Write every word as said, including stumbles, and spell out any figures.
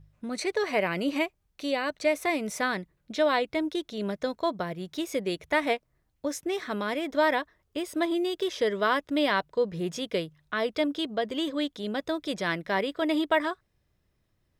मुझे तो हैरानी है कि आप जैसा इंसान जो आइटम की कीमतों को बारीकी से देखता है, उसने हमारे द्वारा इस महीने की शुरुआत में आपको भेजी गई आइटम की बदली हुई कीमतों की जानकारी को नहीं पढ़ा।